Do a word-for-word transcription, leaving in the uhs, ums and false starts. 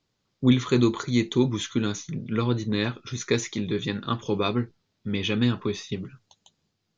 Wilfredo Prieto bouscule ainsi l'ordinaire jusqu'à ce qu'il devienne improbable, mais jamais impossible.